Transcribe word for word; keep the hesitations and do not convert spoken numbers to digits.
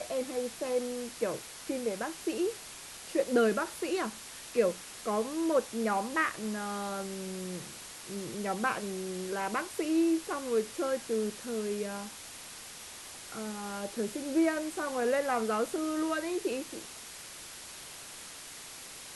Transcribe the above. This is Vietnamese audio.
em hay xem kiểu phim về bác sĩ, chuyện đời bác sĩ à. Kiểu có một nhóm bạn uh, nhóm bạn là bác sĩ, xong rồi chơi từ thời uh, uh, thời sinh viên, xong rồi lên làm giáo sư luôn ý chị.